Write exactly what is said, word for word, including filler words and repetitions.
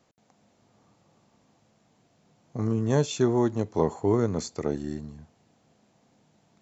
у меня сегодня плохое настроение